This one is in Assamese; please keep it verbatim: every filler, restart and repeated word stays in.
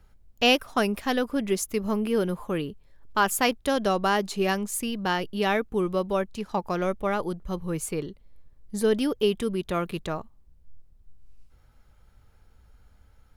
এক সংখ্যালঘু দৃষ্টিভংগী অনুসৰি, পাশ্চাত্য দবা ঝিয়াংছি বা ইয়াৰ পূৰ্বৱৰ্তীসকলৰ পৰা উদ্ভৱ হৈছিল, যদিও এইটো বিতৰ্কিত।